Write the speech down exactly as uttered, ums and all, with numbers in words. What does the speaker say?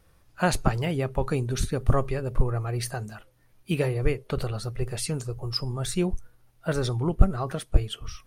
A Espanya hi ha poca indústria pròpia de programari estàndard, i gairebé totes les aplicacions de consum massiu es desenvolupen a altres països.